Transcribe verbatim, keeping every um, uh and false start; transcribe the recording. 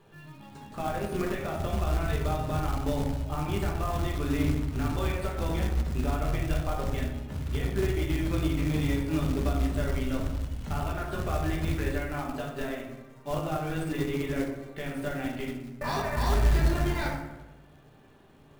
Karen semenjak katong karena lebak ban ambo, angin tambah ni beli, nambo yang tak kau yang, garam pinjam patoknya. Gameplay video ko ni dimi reaction untuk ban Mister Vino. Akan ada public ni pressure nam cap jai. All always lady killer, Temster nineteen.